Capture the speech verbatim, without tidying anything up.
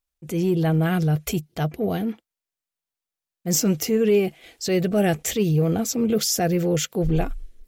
inte gillar när alla tittar på en. Men som tur är så är det bara treorna som lussar i vår skola